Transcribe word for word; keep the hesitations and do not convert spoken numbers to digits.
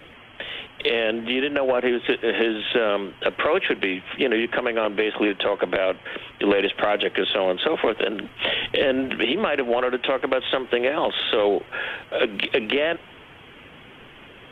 And you didn't know what his, his um, approach would be. You know, you're coming on basically to talk about your latest project and so on and so forth. And and he might have wanted to talk about something else. So, again,